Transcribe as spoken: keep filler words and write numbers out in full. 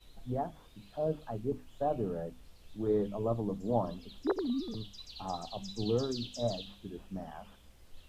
Yeah, because I did feather it with a level of one, it's uh, a blurry edge to this mask.